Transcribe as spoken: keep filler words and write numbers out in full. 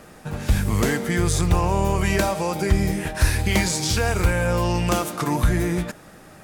Вип'ю знов я води із джерел навкруги.